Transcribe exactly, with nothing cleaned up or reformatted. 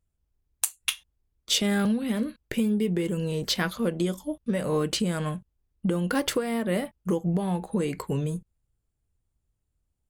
Ceng angwen piny bedo ngec cake odiko me o otyeno dong ka twere ruk bongo koyo i komi.